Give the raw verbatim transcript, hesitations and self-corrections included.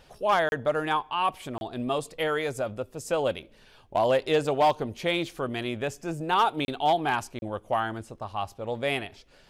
required but are now optional in most areas of the facility. While it is a welcome change for many, this does not mean all masking requirements at the hospital vanish.